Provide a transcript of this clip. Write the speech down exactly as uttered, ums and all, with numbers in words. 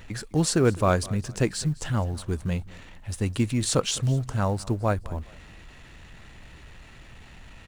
also advised me to take some towels with me, as they give you such small towels to wipe on.